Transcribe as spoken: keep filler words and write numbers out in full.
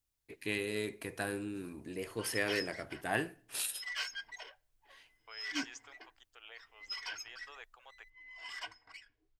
¿Qué, qué tan lejos sea de la capital? Pues sí está un poquito lejos, dependiendo de cómo te